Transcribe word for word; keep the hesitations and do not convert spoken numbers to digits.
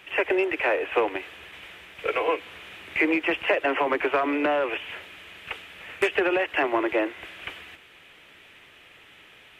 Check an indicators for me. They're not on. Can you just check them for me, because I'm nervous. Just do the left-hand one again.